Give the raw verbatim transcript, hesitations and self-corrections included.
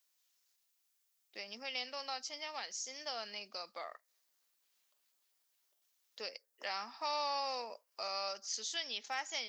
对，你会联动到千千晚星的那个本儿。对，然后呃，此时你发现